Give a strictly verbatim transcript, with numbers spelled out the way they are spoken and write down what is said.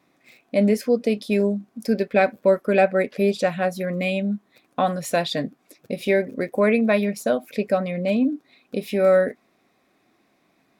And this will take you to the Blackboard Collaborate page that has your name on the session. If you're recording by yourself, click on your name. If you're